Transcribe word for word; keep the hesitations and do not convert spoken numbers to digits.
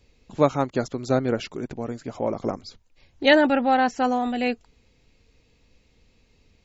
va hamkasbim Zamira Shukur e'tiboringizga havola qilamiz. Yana bir bor assalomu alaykum.